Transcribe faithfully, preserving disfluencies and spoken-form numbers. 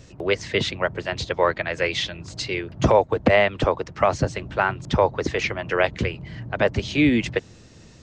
with fishing representative organisations to talk with them, talk with the processing plants, talk with fishermen directly about the huge potential